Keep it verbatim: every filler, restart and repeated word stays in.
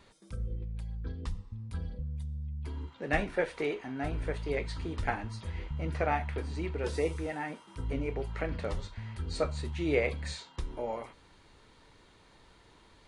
The nine fifty and nine fifty X keypads interact with Zebra Z B N I enabled printers such as G X or